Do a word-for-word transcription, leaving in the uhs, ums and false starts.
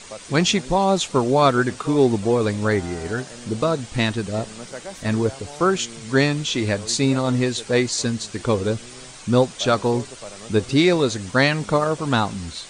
When she paused for water to cool the boiling radiator, the bug panted up, and with the first grin she had seen on his face since Dakota, Milt chuckled, "The teal is a grand car for mountains."